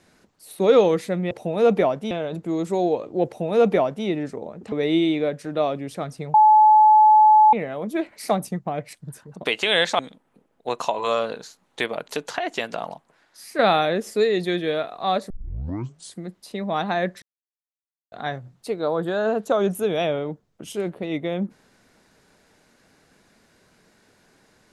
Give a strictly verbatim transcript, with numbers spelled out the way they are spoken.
所有身边朋友的表弟的人，就比如说我我朋友的表弟这种，他唯一一个知道就上清华人，我觉得上清华就上清华。北京人上，我考个，对吧？这太简单了。是啊，所以就觉得啊，什么什么清华他还只，哎，这个我觉得教育资源也不是可以跟